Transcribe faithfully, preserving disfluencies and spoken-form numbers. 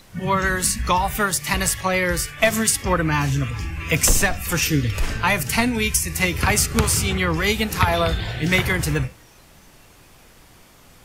Boarders, golfers, tennis players, every sport imaginable, except for shooting. I have ten weeks to take high school senior Reagan Tyler and make her into the